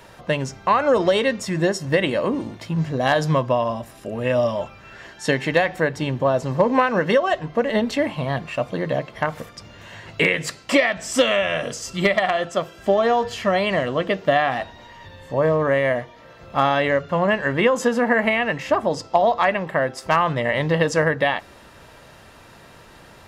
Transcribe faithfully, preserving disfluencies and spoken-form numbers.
Things unrelated to this video. Ooh, Team Plasma Ball foil. Search your deck for a Team Plasma Pokemon, reveal it, and put it into your hand. Shuffle your deck afterwards. It's Ghetsis! Yeah, it's a foil trainer. Look at that. Foil rare. Uh, your opponent reveals his or her hand and shuffles all item cards found there into his or her deck.